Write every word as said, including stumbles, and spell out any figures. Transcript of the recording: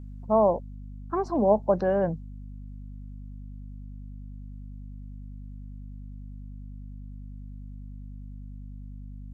저 항상 먹었거든.